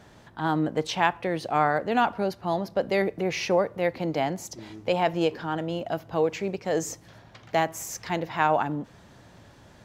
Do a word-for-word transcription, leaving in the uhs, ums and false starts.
Um, the chapters are, they're not prose poems, but they're, they're short, they're condensed. Mm-hmm. They have the economy of poetry because that's kind of how I'm